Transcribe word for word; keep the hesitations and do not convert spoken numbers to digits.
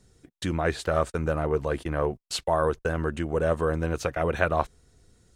do my stuff, and then I would like, you know, spar with them or do whatever. And then it's like, I would head off